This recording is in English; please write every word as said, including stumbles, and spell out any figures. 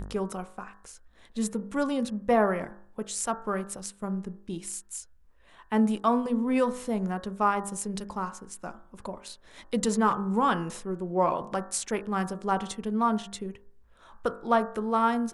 guilds are facts. It is the brilliant barrier which separates us from the beasts. And the only real thing that divides us into classes, though, of course. It does not run through the world like straight lines of latitude and longitude, but like the lines